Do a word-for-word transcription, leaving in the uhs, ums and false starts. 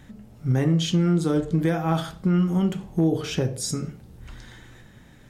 Menschen sollten wir achten und hochschätzen.